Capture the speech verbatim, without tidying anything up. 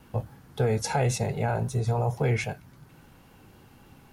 对蔡显一案进行了会审。